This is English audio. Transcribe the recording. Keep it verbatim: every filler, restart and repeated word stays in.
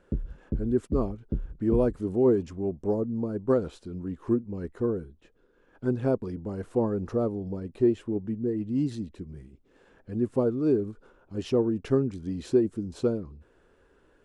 And if not, belike the voyage will broaden my breast and recruit my courage. And haply by foreign travel my case will be made easy to me, and if I live, I shall return to thee safe and sound.